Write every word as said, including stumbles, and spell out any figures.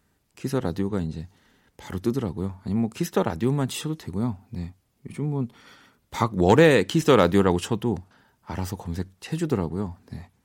키스 라디오가 이제 바로 뜨더라고요. 아니 뭐 키스 라디오만 치셔도 되고요. 네. 요즘은 박월의 키스 라디오라고 쳐도 알아서 검색해 주더라고요. 네.